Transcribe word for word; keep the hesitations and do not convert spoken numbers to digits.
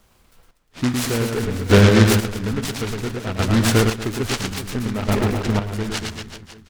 He said very limited and research position in the